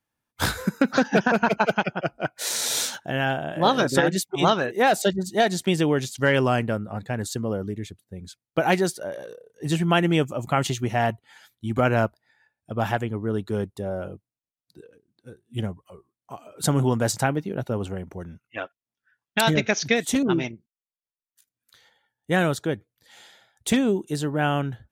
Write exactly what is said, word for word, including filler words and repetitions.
and, uh, love it. So it just means, love it. Yeah. So it just, yeah, it just means that we're just very aligned on, on kind of similar leadership things. But I just, uh, it just reminded me of, of a conversation we had. You brought up about having a really good, uh, uh, you know, uh, someone who will invest in time with you. And I thought that was very important. Yeah. No, I you think know, that's good too. I mean, yeah, no, it's good. Two is around